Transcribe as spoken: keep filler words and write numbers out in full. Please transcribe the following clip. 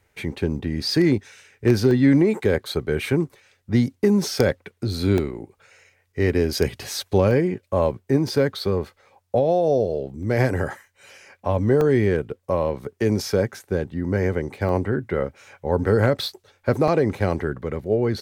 Washington, D C is a unique exhibition, the Insect Zoo. It is a display of insects of all manner, a myriad of insects that you may have encountered uh, or perhaps have not encountered but have always